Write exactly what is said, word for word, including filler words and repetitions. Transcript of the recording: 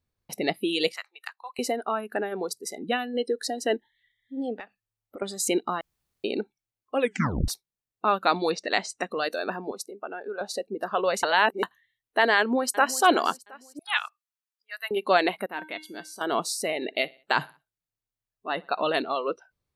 ne fiilikset, mitä koki sen aikana ja muisti sen jännityksen sen Niinpä. prosessin aikana. Oli kiitos. Alkaa muistelemaan sitä, kun laitoin vähän muistiinpanoja ylös, että mitä haluaisin lähteä tänään muistaa muistaa sanoa. Muistaa. Joo. Jotenkin koen ehkä tärkeäksi myös sanoa sen, että vaikka olen ollut